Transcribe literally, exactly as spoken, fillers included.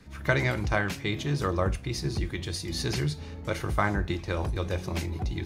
For cutting out entire pages or large pieces, you could just use scissors, but for finer detail, you'll definitely need to use